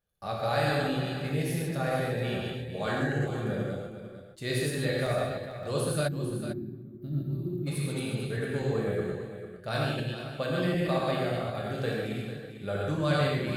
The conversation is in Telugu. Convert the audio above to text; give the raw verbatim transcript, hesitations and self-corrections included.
ఆ కాయలన్నీ తినేసిన కాయలని వాళ్ళు నమ్ముకున్నారు. చేసేది లేక దోసగాడు తీసుకుని వెళ్ళిపోబోయాడు. కాని పనిలేని పాపయ్య అడ్డు తగిలి లడ్డూ మాటేమిటి?